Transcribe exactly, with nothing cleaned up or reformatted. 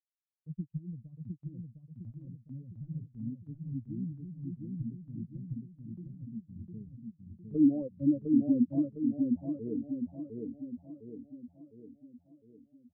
If you came about to came about to came about to Learn more, and learn more, and learn more, and learn more, and learn more, and learn more, and learn more.